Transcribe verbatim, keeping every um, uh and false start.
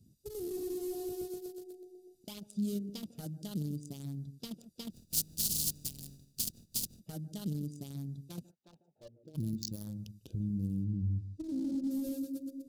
That's you, that's a dummy sound. That's, that's a dummy sound. That's, that's a dummy sound to me.